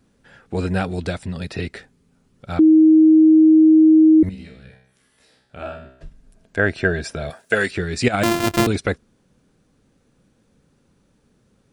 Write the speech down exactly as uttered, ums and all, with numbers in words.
well, then that will definitely take uh, immediately. Uh, very curious, though. Very curious. Yeah, I really expect